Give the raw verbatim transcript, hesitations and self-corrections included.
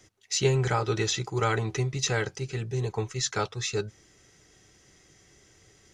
sia in grado di assicurare in tempi certi che il bene confiscato sia